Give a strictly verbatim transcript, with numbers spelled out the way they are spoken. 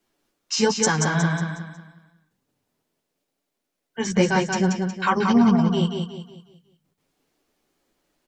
귀엽잖아. 그래서 내가 지금 바로 생각난 게